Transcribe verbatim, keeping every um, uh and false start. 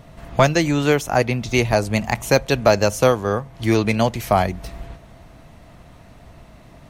When the user's identity has been accepted by the server, you will be notified.